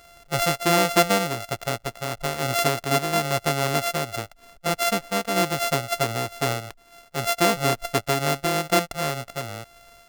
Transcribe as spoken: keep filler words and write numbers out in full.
Efectivamente non basta practicato in cultura materiale saggio, ma c'è fatto di senza nozione, e sto hopsi per la buona plantano.